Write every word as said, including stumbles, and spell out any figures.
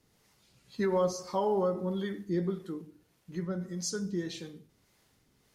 He was, however, only able to give an instantiation.